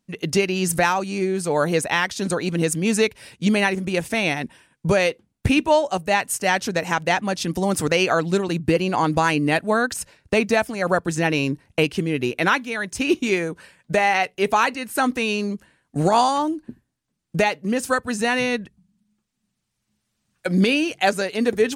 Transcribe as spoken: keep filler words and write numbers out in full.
Diddy's values or his actions or even his music. You may not even be a fan, but people of that stature that have that much influence where they are literally bidding on buying networks, they definitely are representing a community. And I guarantee you that if I did something wrong that misrepresented me as an individual